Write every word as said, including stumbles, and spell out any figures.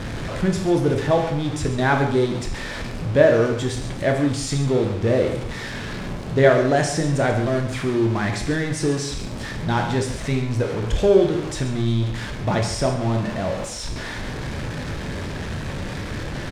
principles that have helped me to navigate better just every single day. They are lessons I've learned through my experiences, not just things that were told to me by someone else.